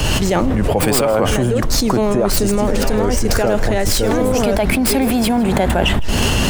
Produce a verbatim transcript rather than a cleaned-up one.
bien. Du professeur, quoi. Il y en a d'autres qui vont justement, justement essayer de faire leur création. Parce que tu n'as qu'une seule vision du tatouage.